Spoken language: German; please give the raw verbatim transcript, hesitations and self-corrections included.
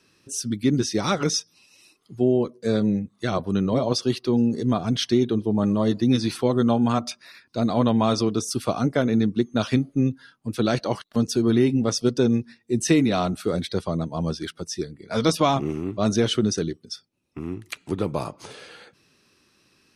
zu Beginn des Jahres, wo ähm, ja, wo eine Neuausrichtung immer ansteht und wo man neue Dinge sich vorgenommen hat, dann auch nochmal so das zu verankern in den Blick nach hinten und vielleicht auch zu überlegen, was wird denn in zehn Jahren für einen Stefan am Ammersee spazieren gehen. Also das war, mhm. war ein sehr schönes Erlebnis. Mhm. Wunderbar.